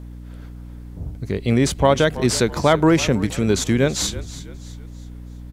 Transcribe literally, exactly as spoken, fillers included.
Okay, in this project, it's a collaboration between the students.